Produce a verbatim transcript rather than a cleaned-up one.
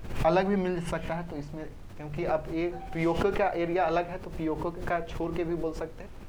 अलग भी मिल सकता है, तो इसमें क्योंकि अब ये पीओके का एरिया अलग है तो पीओके का छोड़ के भी बोल सकते हैं।